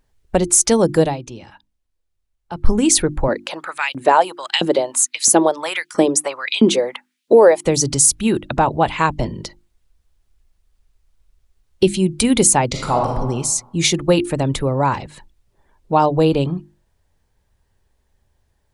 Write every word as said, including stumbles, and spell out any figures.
but it's still a good idea. A police report can provide valuable evidence if someone later claims they were injured or if there's a dispute about what happened. If you do decide to call the police, you should wait for them to arrive. While waiting,